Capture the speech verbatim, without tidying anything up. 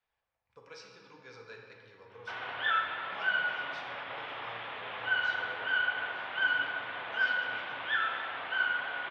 Попросите друга задать такие вопросы.